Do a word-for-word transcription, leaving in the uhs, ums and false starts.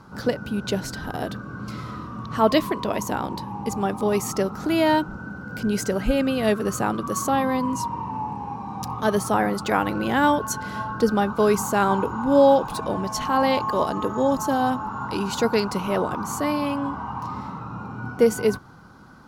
clip you just heard. How different do I sound? Is my voice still clear? Can you still hear me over the sound of the sirens? Are the sirens drowning me out? Does my voice sound warped or metallic or underwater? Are you struggling to hear what I'm saying? This is